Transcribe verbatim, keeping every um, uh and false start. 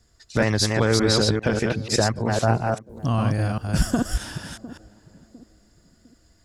Venus Blue is a perfect example of that. Oh, yeah.